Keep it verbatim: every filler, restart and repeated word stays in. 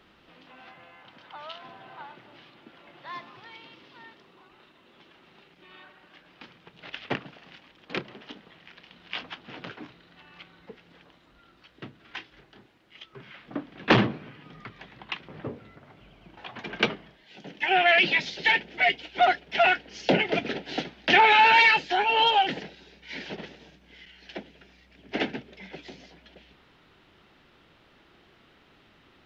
You shit big fuck cock, son of a assholes!